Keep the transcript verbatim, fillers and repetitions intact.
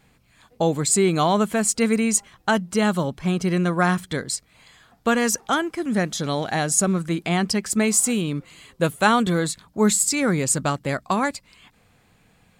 Overseeing all the festivities, a devil painted in the rafters. But as unconventional as some of the antics may seem, the founders were serious about their art